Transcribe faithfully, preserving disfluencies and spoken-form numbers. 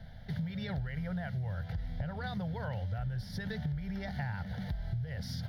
Media Radio Network and around the world on the Civic Media app. This